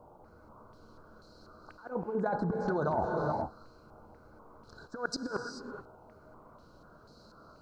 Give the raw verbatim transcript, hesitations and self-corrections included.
I don't believe that to be true at all. So it's either